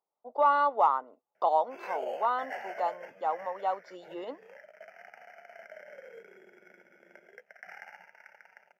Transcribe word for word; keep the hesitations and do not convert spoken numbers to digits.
土瓜灣港濤灣附近有冇幼稚園？